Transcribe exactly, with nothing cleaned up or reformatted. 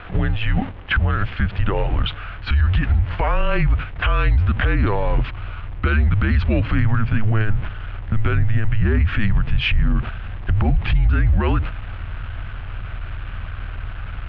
wins you two hundred fifty dollars. So you're getting five times the payoff betting the baseball favorite if they win than betting the N B A favorite this year. And both teams, I think, relative